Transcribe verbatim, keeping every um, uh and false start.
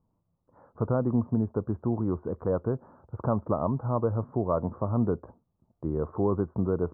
Verteidigungsminister Pistorius erklärte, das Kanzleramt habe hervorragend verhandelt. Der Vorsitzende des